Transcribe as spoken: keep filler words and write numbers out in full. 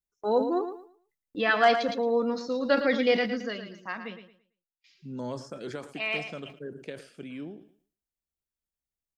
Fogo. E ela é, tipo, no sul da Cordilheira dos Andes, sabe? Nossa, eu já fico é... pensando que é frio.